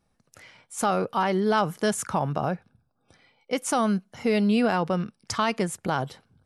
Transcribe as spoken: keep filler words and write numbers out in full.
So I love this combo. It's on her new album, Tiger's Blood.